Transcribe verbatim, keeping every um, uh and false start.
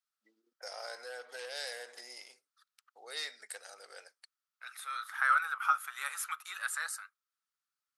على بالي. هو ايه اللي كان على بالك؟ الحيوان اللي بحرف الياء اسمه تقيل اساسا.